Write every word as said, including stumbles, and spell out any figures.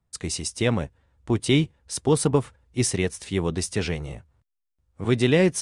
системы, путей, способов и средств его достижения. Выделяется